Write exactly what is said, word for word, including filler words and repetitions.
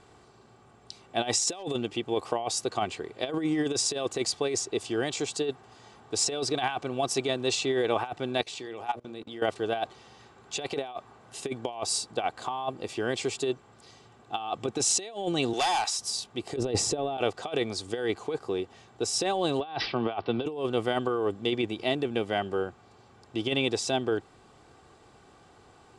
and I sell them to people across the country. Every year this sale takes place. If you're interested, the sale is going to happen once again this year. It'll happen next year. It'll happen the year after that. Check it out, fig boss dot com, if you're interested. Uh, but the sale only lasts, because I sell out of cuttings very quickly, the sale only lasts from about the middle of November or maybe the end of November, beginning of December,